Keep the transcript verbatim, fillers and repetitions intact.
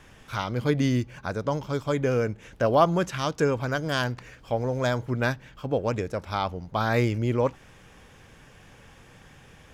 ขาไม่ค่อยดีอาจจะต้องค่อยๆเดินแต่ว่าเมื่อเช้าเจอพนักงานของโรงแรมคุณนะเขาบอกว่าเดี๋ยวจะพาผมไปมีรถ